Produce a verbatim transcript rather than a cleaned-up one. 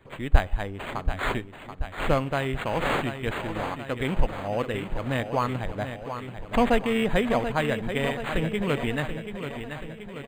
主題係神說，上帝所說嘅說話究竟同我哋有咩關係呢？創世記喺猶太人嘅聖經裏邊呢，